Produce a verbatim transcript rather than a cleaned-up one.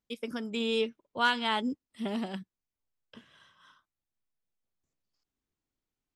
เป็นคนดีว่างั้น